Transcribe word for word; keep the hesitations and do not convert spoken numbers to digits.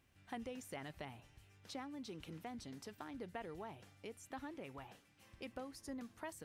Hyundai Santa Fe. Challenging convention to find a better way, it's the Hyundai way. It boasts an impressive